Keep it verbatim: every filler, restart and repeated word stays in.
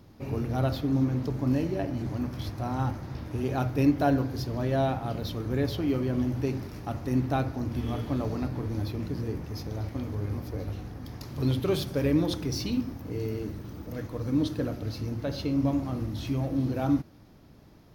Colgar hace un momento con ella y bueno, pues está eh, atenta a lo que se vaya a resolver eso y obviamente atenta a continuar con la buena coordinación que se, que se da con el gobierno federal. Pues nosotros esperemos que sí. Eh, recordemos que la presidenta Sheinbaum anunció un gran